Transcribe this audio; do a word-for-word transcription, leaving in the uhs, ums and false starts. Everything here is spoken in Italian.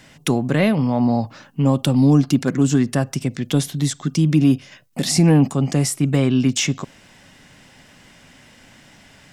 Ottobre, un uomo noto a molti per l'uso di tattiche piuttosto discutibili, persino in contesti bellici.